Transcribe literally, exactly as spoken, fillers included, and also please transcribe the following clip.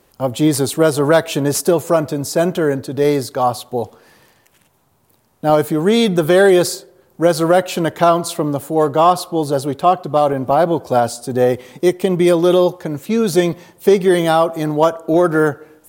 of Jesus' resurrection is still front and center in today's gospel. Now, if you read the various resurrection accounts from the four Gospels, as we talked about in Bible class today, it can be a little confusing figuring out in what order